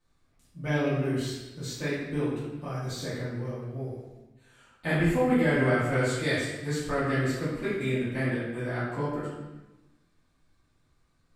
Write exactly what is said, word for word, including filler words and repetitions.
Belarus, the state built by the Second World War. And before we go to our first guest, this program is completely independent without corporate